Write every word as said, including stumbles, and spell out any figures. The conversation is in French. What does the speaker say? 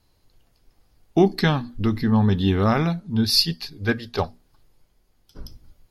Aucun document médiéval ne cite d'habitants.